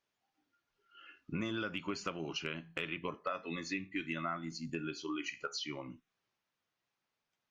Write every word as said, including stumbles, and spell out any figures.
Nella di questa voce è riportato un esempio di analisi delle sollecitazioni.